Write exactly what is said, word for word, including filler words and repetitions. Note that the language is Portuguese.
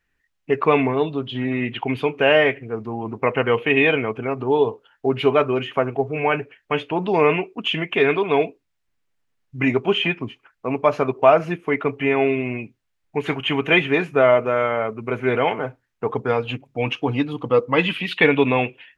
reclamando de, de comissão técnica, do, do próprio Abel Ferreira, né, o treinador, ou de jogadores que fazem corpo mole, mas todo ano o time, querendo ou não, briga por títulos. Ano passado quase foi campeão consecutivo três vezes da, da- do Brasileirão, né? Que é o campeonato de pontos corridos, o campeonato mais difícil, querendo ou não,